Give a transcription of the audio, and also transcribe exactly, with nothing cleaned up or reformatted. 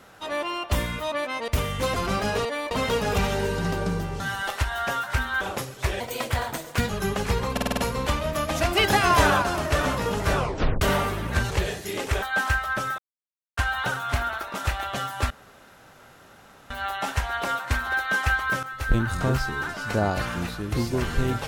Pinchas dad Google page